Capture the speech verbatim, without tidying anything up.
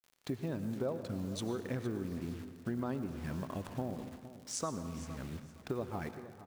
To him, bell tones were ever ringing, reminding him of home, summoning him to the height.